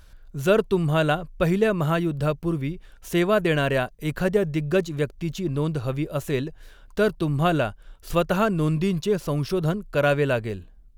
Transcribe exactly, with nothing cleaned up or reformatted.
जर तुम्हाला पहिल्या महायुद्धापूर्वी सेवा देणाऱ्या एखाद्या दिग्गज व्यक्तीची नोंद हवी असेल, तर तुम्हाला स्वतः नोंदींचे संशोधन करावे लागेल.